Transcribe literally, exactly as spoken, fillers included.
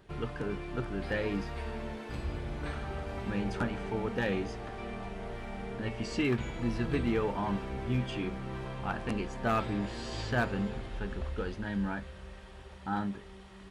look at the, look at the days. I mean, twenty-four days. And if you see, there's a video on YouTube. I think it's Dabu seven. I think I've got his name right. And